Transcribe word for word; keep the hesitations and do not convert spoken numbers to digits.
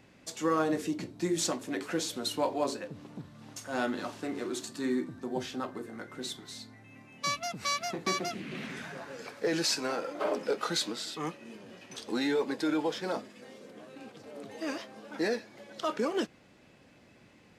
asked Ryan if he could do something at Christmas. What was it? Um, I think it was to do the washing up with him at Christmas. Hey, listen, uh, at Christmas, huh? Will you help me do the washing up? Yeah. Yeah? I'll be honest.